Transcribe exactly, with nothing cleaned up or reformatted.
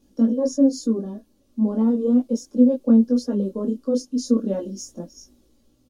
Tras la censura, Moravia escribe cuentos alegóricos y surrealistas.